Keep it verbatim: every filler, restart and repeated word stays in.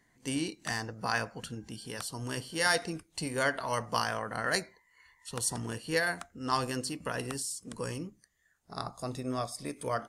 and buy opportunity here. Somewhere here I think triggered our buy order, right? So somewhere here now you can see price is going uh, continuously toward